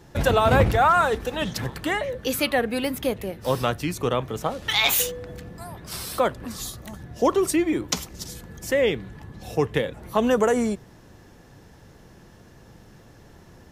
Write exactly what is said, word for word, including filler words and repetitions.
चला रहा है क्या? इतने झटके? इसे टर्ब्यूलेंस कहते हैं। और नाचीज को राम प्रसाद। कट। होटल सी व्यू, सेम होटल। हमने बड़ा ही